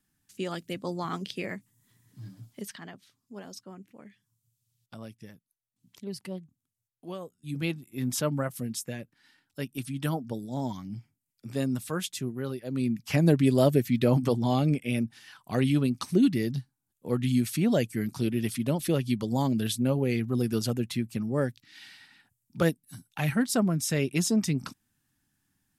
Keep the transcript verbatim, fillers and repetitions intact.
feel like they belong here. Mm-hmm. Is kind of what I was going for. I like that. It was good. Well, you made in some reference that, like, if you don't belong, then the first two really, I mean, can there be love if you don't belong? And are you included, or do you feel like you're included? If you don't feel like you belong, there's no way really those other two can work. But I heard someone say, isn't inc-